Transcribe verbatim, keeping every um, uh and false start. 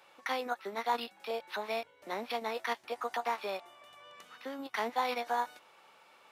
界のつながりって、それ、なんじゃないかってことだぜ。普通に考えれば、